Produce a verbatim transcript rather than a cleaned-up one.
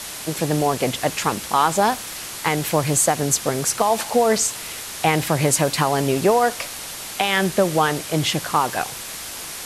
for the mortgage at Trump Plaza and for his Seven Springs golf course and for his hotel in New York and the one in Chicago.